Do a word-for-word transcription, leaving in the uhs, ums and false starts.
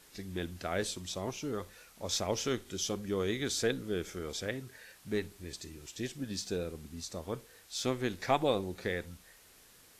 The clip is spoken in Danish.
mellem dig som sagsøger og sagsøgte, som jo ikke selv vil føre sagen, men hvis det er Justitsministeriet og ministeren, så vil kammeradvokaten